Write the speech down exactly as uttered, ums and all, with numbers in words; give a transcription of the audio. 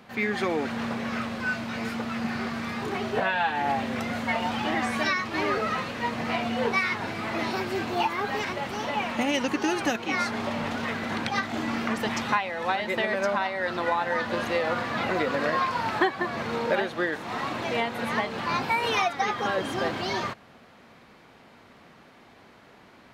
Years old. Hi. They're so cute. Hey, look at those duckies. There's a tire. Why is there a tire in the water at the zoo? I'm getting it right. That is weird. Yeah, it's his head. It's pretty close, but